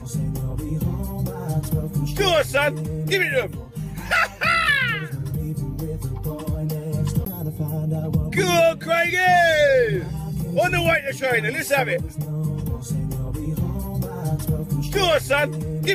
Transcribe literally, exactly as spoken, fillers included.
Go on, son, give it up. Go on, Craigie. On the way to training, let's have it. Go on, son.